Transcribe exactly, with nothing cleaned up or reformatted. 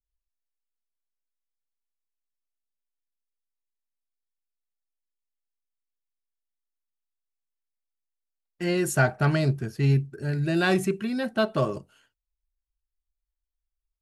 Exactamente, sí, el de la disciplina está todo.